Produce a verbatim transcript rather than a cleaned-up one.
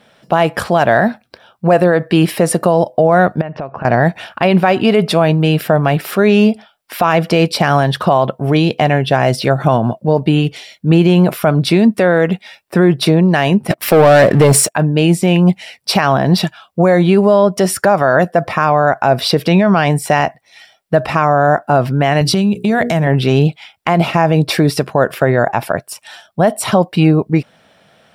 by clutter, whether it be physical or mental clutter, I invite you to join me for my free five-day challenge called Re-Energize Your Home. We'll be meeting from June third through June ninth for this amazing challenge where you will discover the power of shifting your mindset, the power of managing your energy, and having true support for your efforts. Let's help you re-